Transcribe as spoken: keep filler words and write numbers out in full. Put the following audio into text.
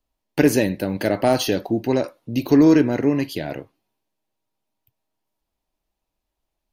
Presenta un carapace a cupola di colore marrone chiaro.